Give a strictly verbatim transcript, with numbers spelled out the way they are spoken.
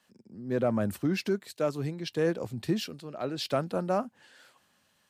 mir da mein Frühstück da so hingestellt auf den Tisch und so und alles stand dann da.